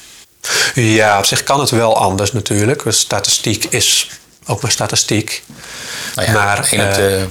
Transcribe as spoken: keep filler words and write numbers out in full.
Ja, op zich kan het wel anders natuurlijk. Statistiek is ook maar statistiek. Nou ja, maar, in het uh,